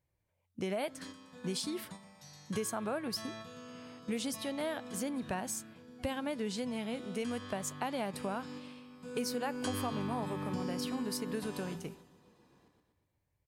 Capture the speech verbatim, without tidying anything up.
Des lettres, des chiffres, des symboles aussi. Le gestionnaire ZeniPass permet de générer des mots de passe aléatoires, et cela conformément aux recommandations de ces deux autorités.